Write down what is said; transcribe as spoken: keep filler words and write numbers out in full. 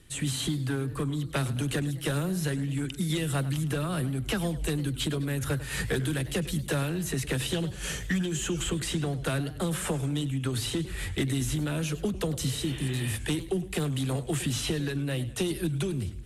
Suicide commis par deux kamikazes a eu lieu hier à Blida, à une quarantaine de kilomètres de la capitale. C'est ce qu'affirme une source occidentale informée du dossier et des images authentifiées de l'A F P. Aucun bilan officiel n'a été donné.